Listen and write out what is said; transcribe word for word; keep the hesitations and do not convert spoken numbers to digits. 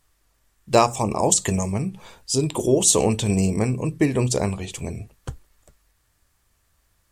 Davon ausgenommen sind große Unternehmen und Bildungseinrichtungen.